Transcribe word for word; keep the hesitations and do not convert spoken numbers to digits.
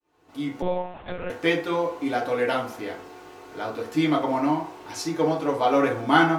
equipo, el respeto y la tolerancia, la autoestima, como no, así como otros valores humanos